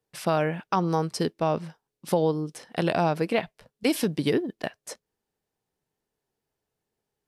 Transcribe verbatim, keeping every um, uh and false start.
för annan typ av våld eller övergrepp. Det är förbjudet.